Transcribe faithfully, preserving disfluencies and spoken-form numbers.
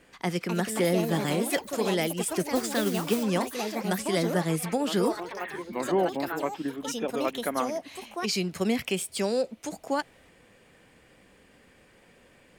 avec, avec Marcel Alvarez pour la liste Port Saint-Louis gagnant. Marcel Alvarez, bonjour. Bonjour, bonjour à tous les auditeurs de Radio Camargue. Et j'ai une première question. Pourquoi